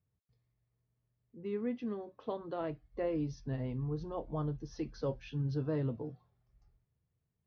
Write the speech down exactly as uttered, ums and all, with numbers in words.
The original Klondike Days name was not one of the six options available.